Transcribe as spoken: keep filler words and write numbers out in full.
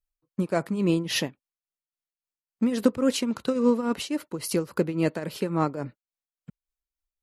Никак не меньше. Между прочим, кто его вообще впустил в кабинет архимага?